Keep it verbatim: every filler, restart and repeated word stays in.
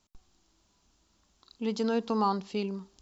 ледяной туман фильм